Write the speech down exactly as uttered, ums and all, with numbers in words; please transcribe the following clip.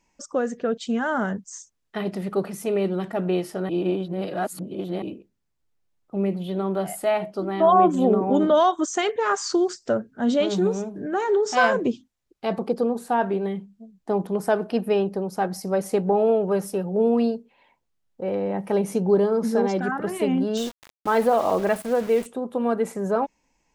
as coisas que eu tinha antes. Aí tu ficou com esse medo na cabeça, né? E, né, assim, né, com medo de não dar certo, né? O medo de Novo, o não. novo sempre assusta. A gente não, Uhum. né, não É, sabe. é porque tu não sabe, né? Então, tu não sabe o que vem, tu não sabe se vai ser bom, vai ser ruim, é aquela insegurança, né, de prosseguir. Justamente. Mas, ó, ó, graças a Deus, tu tomou a decisão.